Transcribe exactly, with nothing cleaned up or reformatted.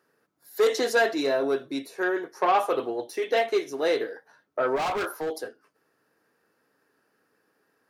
Fitch's idea would be turned profitable two decades later by Robert Fulton.